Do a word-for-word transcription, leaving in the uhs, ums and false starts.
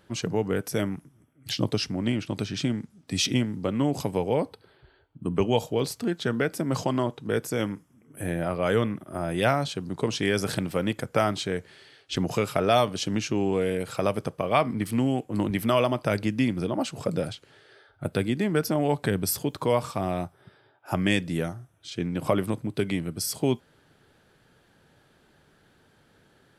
שבו בעצם שנות ה-שמונים, שנות ה-שישים, תשעים, בנו חברות ברוח וול סטריט, שהן בעצם מכונות, בעצם הרעיון היה שבמקום שיהיה איזה חנווני קטן ש... שמוכר חלב ושמישהו חלב את הפרה, נבנו, נבנה עולם התאגידים, זה לא משהו חדש. התאגידים בעצם אמרו, אוקיי, בזכות כוח המדיה, שנוכל לבנות מותגים, ובזכות